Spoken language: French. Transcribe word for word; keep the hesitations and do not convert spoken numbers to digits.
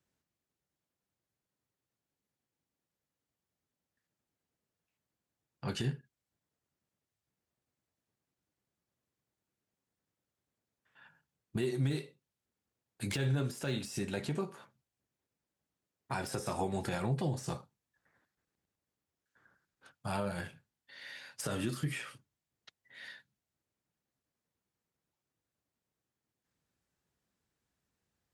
Ok. Mais, mais Gangnam Style, c'est de la K-pop. Ah, ça, ça remontait à longtemps, ça. Ah ouais, c'est un vieux truc.